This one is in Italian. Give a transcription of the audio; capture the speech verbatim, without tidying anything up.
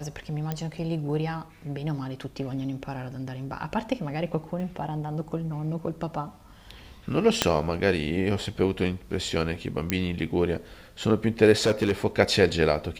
Perché mi immagino che in Liguria, bene o male, tutti vogliono imparare ad andare in bagno. A parte che magari qualcuno impara andando col nonno, col papà. Non lo so, magari io ho sempre avuto l'impressione che i bambini in Liguria sono più interessati alle focacce e al gelato che